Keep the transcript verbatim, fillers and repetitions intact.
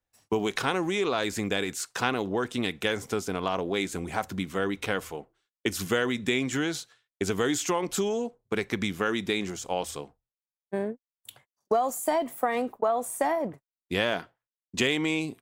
but we're kind of realizing that it's kind of working against us in a lot of ways, and we have to be very careful. It's very dangerous. It's a very strong tool, but it could be very dangerous also. Mm-hmm. Well said, Frank. Well said. Yeah. Jamie,